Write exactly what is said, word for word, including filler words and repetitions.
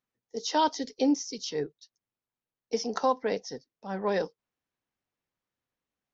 The Chartered Institute is incorporated by Royal.